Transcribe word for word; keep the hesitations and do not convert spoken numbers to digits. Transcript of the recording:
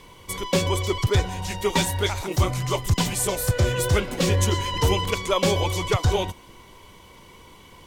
Que ton poste paie, qu'ils te respectent, convaincus de leur toute puissance. Ils se prennent pour des dieux, ils te vendent pire que la mort en te regardant.